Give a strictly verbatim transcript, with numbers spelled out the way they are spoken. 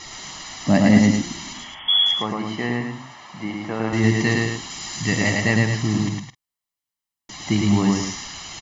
but as condition deteriorated, the attempt to think worse.